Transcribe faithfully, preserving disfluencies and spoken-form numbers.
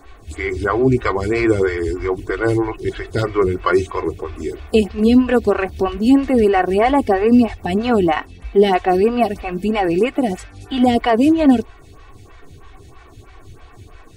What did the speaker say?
que es la única manera de, de obtenerlo es estando en el país correspondiente. Es miembro correspondiente de la Real Academia Española, la Academia Argentina de Letras y la Academia Norteamericana.